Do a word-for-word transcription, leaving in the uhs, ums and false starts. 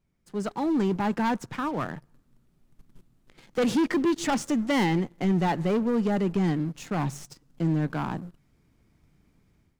was only by God's power, that he could be trusted then, and that they will yet again trust in their God.